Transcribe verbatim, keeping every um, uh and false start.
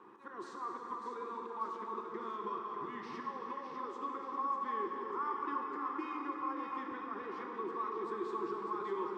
Versado para goleirão do Vasco da Gama, Michel Douglas, número nove, abre o caminho para a equipe da região dos Lagos em São Januário.